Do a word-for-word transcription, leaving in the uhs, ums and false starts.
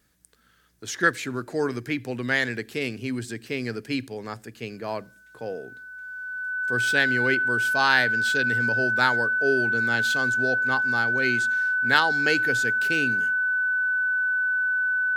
The scripture recorded the people demanded a king. He was the king of the people, not the king God called. First Samuel eight verse five, and said to him, behold, thou art old, and thy sons walk not in thy ways. Now make us a king